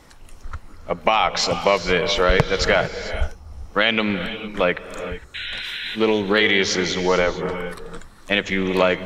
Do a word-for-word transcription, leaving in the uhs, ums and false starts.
a box above this, right? That's got random, like, little radiuses or whatever. And if you, like,